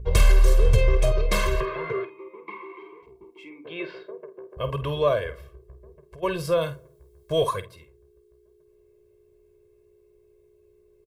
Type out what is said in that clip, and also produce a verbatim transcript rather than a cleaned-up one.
Чингиз Абдулаев. Польза похоти.